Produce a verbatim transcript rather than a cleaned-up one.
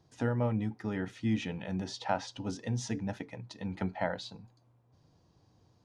Thermonuclear fusion in this test was insignificant in comparison.